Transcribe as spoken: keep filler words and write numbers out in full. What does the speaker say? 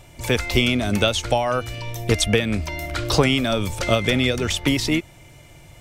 fifteen, and thus far it's been clean of, of any other species.